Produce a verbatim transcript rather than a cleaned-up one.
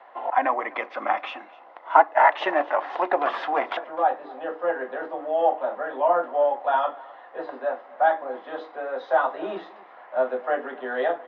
I know where to get some action. Hot action at the flick of a switch. You're right, this is near Frederick. There's the wall cloud, very large wall cloud. This is the fact when it's just uh, southeast of the Frederick area.